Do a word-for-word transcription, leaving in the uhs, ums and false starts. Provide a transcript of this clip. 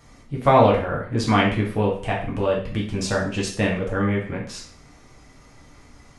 He followed her, his mind too full of Captain Blood to be concerned just then with her movements.